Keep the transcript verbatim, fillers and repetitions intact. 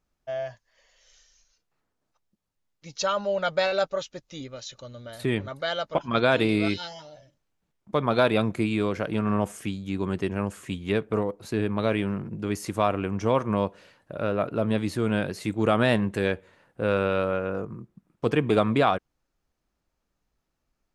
eh, diciamo una bella prospettiva, secondo me. Sì, Una bella poi prospettiva. magari, poi magari anche io, cioè io non ho figli come te, non ho figlie, però se magari un- dovessi farle un giorno, eh, la, la mia visione sicuramente eh, potrebbe cambiare.